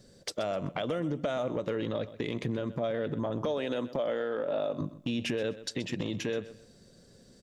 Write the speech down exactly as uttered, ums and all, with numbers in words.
um, I learned about, whether, you know, like the Incan Empire, the Mongolian Empire, um, Egypt, ancient Egypt,